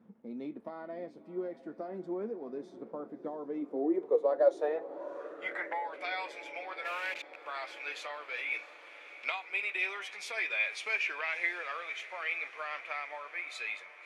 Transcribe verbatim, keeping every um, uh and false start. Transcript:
You need to finance a few extra things with it, well, this is the perfect R V for you, because like I said, you can borrow thousands more than our asking price on this R V, and not many dealers can say that, especially right here in the early spring and prime time R V season.